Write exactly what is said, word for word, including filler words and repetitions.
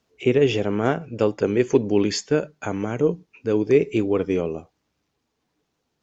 Era germà del també futbolista Amaro Dauder i Guardiola.